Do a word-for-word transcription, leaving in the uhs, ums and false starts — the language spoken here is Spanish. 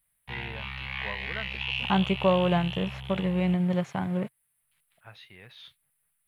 Eh, anticoagulantes, ¿o cómo? Anticoagulantes, porque vienen de la sangre. Así es.